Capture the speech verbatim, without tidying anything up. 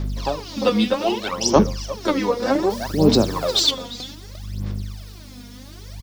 De mida molt grossa, que viu a terra? O als arbres?